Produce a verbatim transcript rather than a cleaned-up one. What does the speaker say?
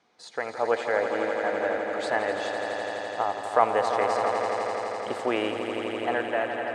string publisher I D and the percentage um, from this JSON. If we entered that